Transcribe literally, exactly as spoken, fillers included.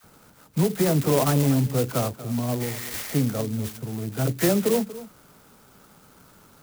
Nu pentru a ne împăca cu malul stâng al Nistrului, dar pentru